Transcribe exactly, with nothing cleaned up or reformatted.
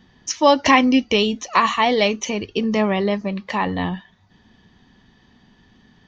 These four candidates are highlighted in the relevant color.